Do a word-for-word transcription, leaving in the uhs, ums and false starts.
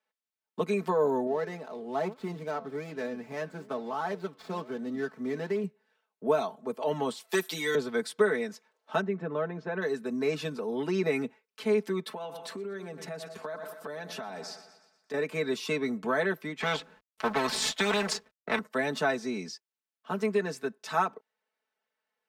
Looking for a rewarding, life-changing opportunity that enhances the lives of children in your community? Well, with almost fifty years of experience, Huntington Learning Center is the nation's leading K through twelve tutoring and test prep franchise, dedicated to shaping brighter futures for both students and franchisees. Huntington is the top